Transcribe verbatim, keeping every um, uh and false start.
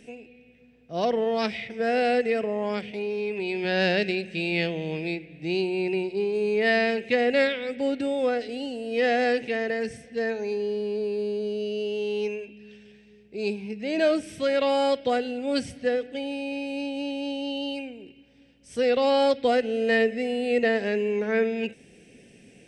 الرحمن الرحيم مالك يوم الدين إياك نعبد وإياك نستعين اهدنا الصراط المستقيم صراط الذين أنعمت